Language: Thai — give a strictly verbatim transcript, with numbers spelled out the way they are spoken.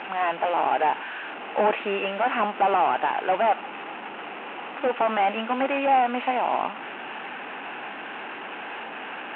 งานตลอดอะโอทีเองก็ทำตลอดอะแล้วแบบเพอร์ฟอร์แมนซ์เองก็ไม่ได้แย่ไม่ใช่หรอ